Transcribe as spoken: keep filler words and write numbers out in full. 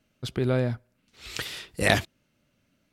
der spiller, ja. Ja,